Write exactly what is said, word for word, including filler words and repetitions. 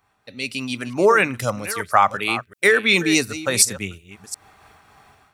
at making even more income with your property, Airbnb is the place to be.